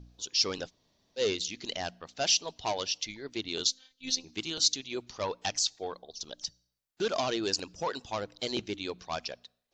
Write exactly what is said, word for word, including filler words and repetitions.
showing the ways you can add professional polish to your videos using Video Studio Pro X four Ultimate. Good audio is an important part of any video project.